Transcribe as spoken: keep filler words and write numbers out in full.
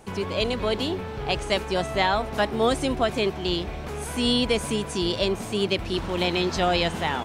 With anybody except yourself, but most importantly, see the city and see the people and enjoy yourself.